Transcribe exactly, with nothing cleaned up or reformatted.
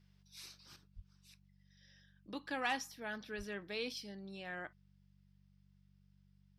Book a restaurant reservation near